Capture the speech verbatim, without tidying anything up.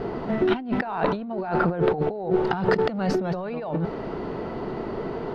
하니까 이모가 그걸 보고 아 그때 말씀하신 너희 엄마